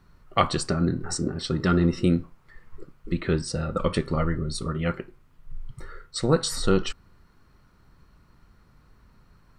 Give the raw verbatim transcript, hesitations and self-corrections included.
I've just done and hasn't actually done anything because uh, the object library was already open. So let's search.